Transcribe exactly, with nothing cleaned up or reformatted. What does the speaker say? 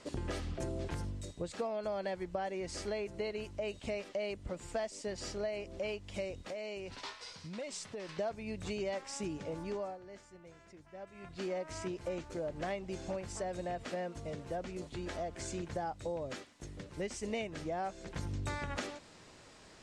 What's going on, everybody? It's Slay Diddy, a k a. Professor Slay, a k a. Mister W G X C, and you are listening to W G X C Acre ninety point seven F M and W G X C dot org. Listen in, y'all.